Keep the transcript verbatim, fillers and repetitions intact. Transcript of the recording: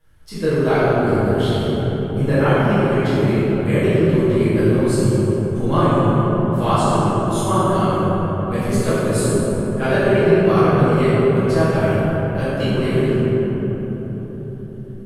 சித்தர் தாக்கூர் தர்ஷன் இந்த நாட்டிய நிகழ்ச்சிகளில் மேடையில் தோன்றிய டல்ஹௌசியும், ஹுமாயூனும், ஃபாஸும், உஸ்மான் கானும், மெஃபிஸ்டஃபெலஸும் கதகளியின் பாரம்பரிய மச்சாகாளி, கத்தி முனைகளில்